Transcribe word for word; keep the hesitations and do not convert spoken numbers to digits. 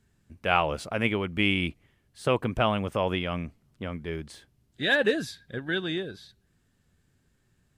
Dallas. I think it would be so compelling with all the young young dudes. Yeah, it is. It really is.